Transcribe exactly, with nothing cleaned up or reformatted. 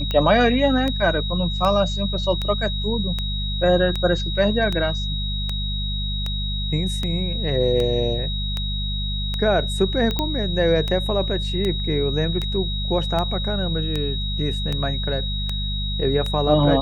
Porque a maioria, né, cara, quando fala assim, o pessoal troca tudo, parece que perde a graça. Sim, sim, é... Cara, super recomendo, né? Eu ia até falar pra ti, porque eu lembro que tu gostava pra caramba de, disso, né, de Minecraft. Eu ia falar pra Aham.